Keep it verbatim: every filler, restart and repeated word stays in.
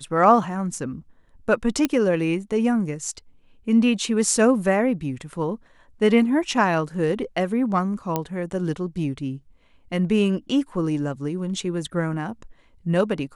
were all handsome, but particularly the youngest. Indeed, she was so very beautiful that in her childhood every one called her the Little Beauty, and being equally lovely when she was grown up, nobody